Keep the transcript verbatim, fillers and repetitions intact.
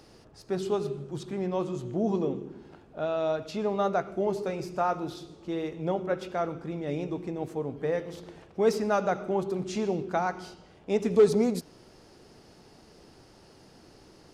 As pessoas, os criminosos burlam, uh, tiram nada consta em estados que não praticaram crime ainda ou que não foram pegos. Com esse nada consta, tiram um C A C. Entre dois mil e